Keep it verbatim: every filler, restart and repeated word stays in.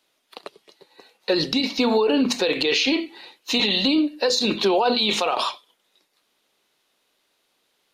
Ldit tiwwura n tfergacin tilelli ad sen-tuɣal i yifrax.